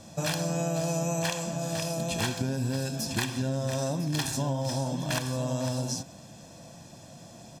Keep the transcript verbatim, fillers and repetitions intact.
که بهت بگم میخوام عوض